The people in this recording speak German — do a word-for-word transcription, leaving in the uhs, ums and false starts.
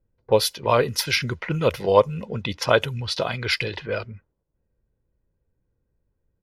Post war inzwischen geplündert worden und die Zeitung musste eingestellt werden.